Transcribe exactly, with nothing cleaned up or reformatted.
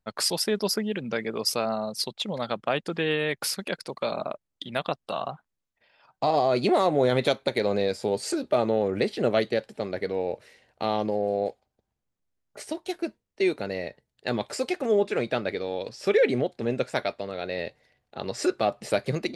クソ生徒すぎるんだけどさ、そっちもなんかバイトでクソ客とかいなかった？ああ、今はもうやめちゃったけどね、そう、スーパーのレジのバイトやってたんだけど、あの、クソ客っていうかね、いやまあクソ客ももちろんいたんだけど、それよりもっとめんどくさかったのがね、あの、スーパーってさ、基本的